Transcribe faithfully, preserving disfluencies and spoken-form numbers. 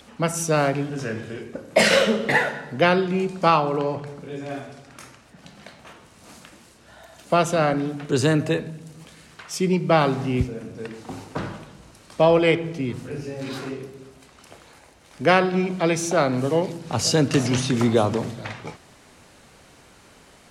Massari. Presente. Galli Paolo. Presente. Fasani. Presente. Sinibaldi. Presente. Paoletti. Presente. Galli Alessandro. Assente giustificato.